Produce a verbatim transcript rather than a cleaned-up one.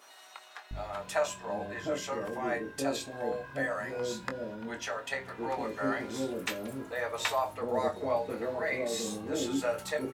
uh, test roll. These are certified test roll bearings, which are tapered roller bearings. They have a softer Rockwell than a Race. This is a tip